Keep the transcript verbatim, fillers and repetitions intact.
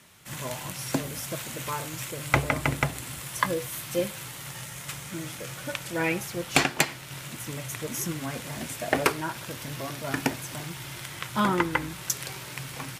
raw, so the stuff at the bottom is getting a little toasty. Here's the cooked rice, which is mixed with some white rice that was not cooked and bone broth. That's fine. Um,